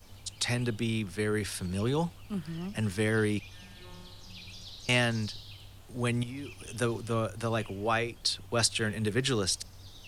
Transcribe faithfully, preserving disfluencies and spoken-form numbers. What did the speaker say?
tend to be very familial mm-hmm. and very, and when you, the, the, the like white Western individualist